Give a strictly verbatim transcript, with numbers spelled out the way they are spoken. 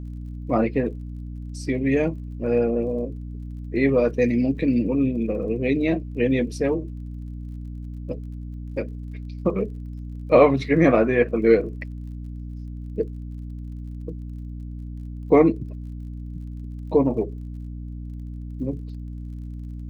بعد كده اثيوبيا. آه ايه بقى تاني؟ ممكن نقول غينيا، غينيا بيساو. اه مش غينيا العادية، خلي بالك. كون كونغو.